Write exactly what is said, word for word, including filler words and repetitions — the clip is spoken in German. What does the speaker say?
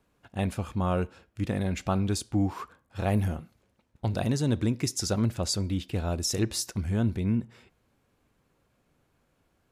einfach mal wieder in ein spannendes Buch reinhören. Und eine so eine Blinkist-Zusammenfassung, die ich gerade selbst am Hören bin,